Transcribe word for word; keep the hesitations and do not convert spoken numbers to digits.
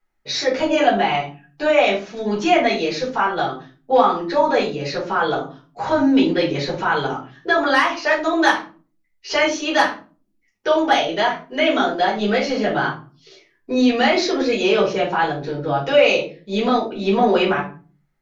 是看见了没？对，福建的也是发冷，广州的也是发冷，昆明的也是发冷。那我们来山东的、山西的、东北的、内蒙的，你们是什么？你们是不是也有先发冷症状？对，以梦以梦为马